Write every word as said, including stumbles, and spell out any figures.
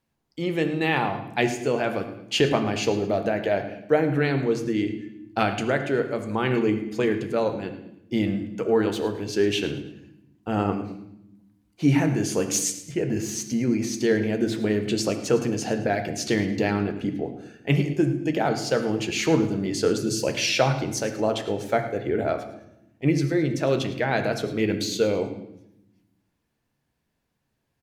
Even now, I still have a chip on my shoulder about that guy. Brian Graham was the uh, director of minor league player development in the Orioles organization. Um, he had this like he had this steely stare, and he had this way of just like tilting his head back and staring down at people. And he the, the guy was several inches shorter than me, so it was this like shocking psychological effect that he would have. And he's a very intelligent guy. That's what made him so